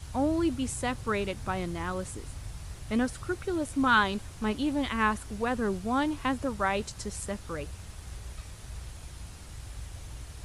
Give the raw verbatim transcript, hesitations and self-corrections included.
only be separated by analysis. An unscrupulous mind might even ask whether one has the right to separate.